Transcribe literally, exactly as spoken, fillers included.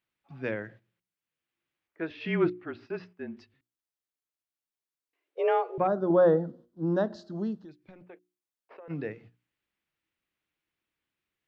there. Because she was persistent. You know, by the way, next week is Pentecost Sunday.